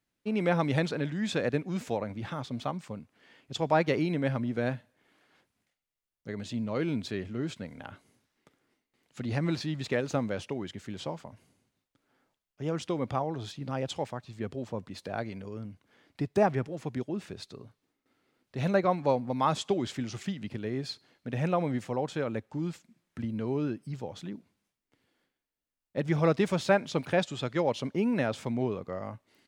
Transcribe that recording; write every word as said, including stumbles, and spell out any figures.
enig med ham i hans analyse af den udfordring, vi har som samfund. Jeg tror bare ikke, jeg er enig med ham i, hvad, hvad kan man sige, nøglen til løsningen er. Fordi han vil sige, at vi skal alle sammen være stoiske filosofer. Og jeg vil stå med Paulus og sige, nej, jeg tror faktisk, vi har brug for at blive stærke i nåden. Det er der, vi har brug for at blive rodfæstet. Det handler ikke om, hvor, hvor meget stoisk filosofi vi kan læse, men det handler om, at vi får lov til at lade Gud blive noget i vores liv. At vi holder det for sandt, som Kristus har gjort, som ingen af os formåede at gøre.